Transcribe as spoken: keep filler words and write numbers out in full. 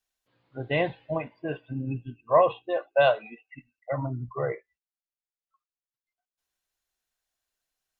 The dance point system uses raw step values to determine the grade.